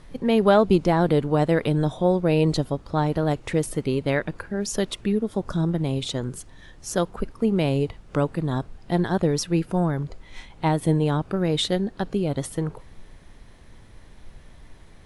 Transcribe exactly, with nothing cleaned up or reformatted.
It may well be doubted whether in the whole range of applied electricity there occur such beautiful combinations, so quickly made, broken up, and others reformed, as in the operation of the Edison